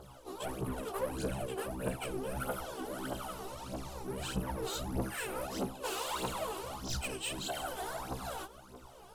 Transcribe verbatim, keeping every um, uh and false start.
Stretches out.